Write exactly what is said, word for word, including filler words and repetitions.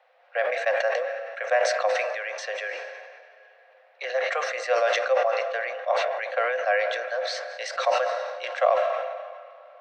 Remifentanil prevents coughing during surgery. Electrophysiological monitoring of recurrent laryngeal nerves is common intraop.